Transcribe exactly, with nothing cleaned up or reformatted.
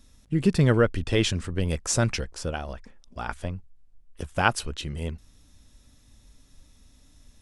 You're getting a reputation for being eccentric, said Alec, laughing. If that's what you mean.